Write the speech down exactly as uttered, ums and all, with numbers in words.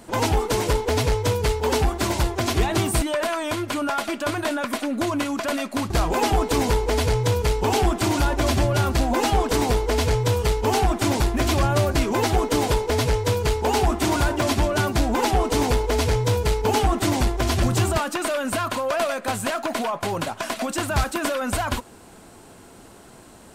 Yani sielewi mtu napita mende na vikunguni utanikuta humu tu. Humu tu na jombo langu humu tu. Humu tu nikiwa rodi humu tu. Humu tu na jombo langu humu tu. Humu tu kucheza wacheze wenzako wewe kazi yako kuwaponda. Kucheza wacheze wenzako